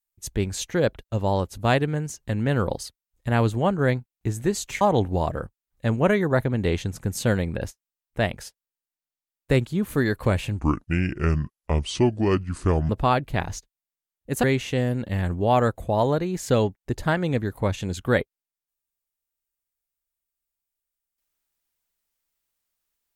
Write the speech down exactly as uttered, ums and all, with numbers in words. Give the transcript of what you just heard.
It's being stripped of all its vitamins and minerals. And I was wondering, is this bottled water? And what are your recommendations concerning this? Thanks. Thank you for your question, Brittany, and I'm so glad you found the podcast. It's hydration and water quality, so the timing of your question is great.